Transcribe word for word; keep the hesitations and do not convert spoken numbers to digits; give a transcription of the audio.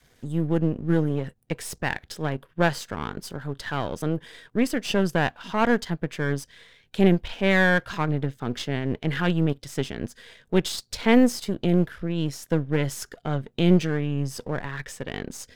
you wouldn't really expect, like restaurants or hotels. And research shows that hotter temperatures can impair cognitive function and how you make decisions, which tends to increase the risk of injuries or accidents.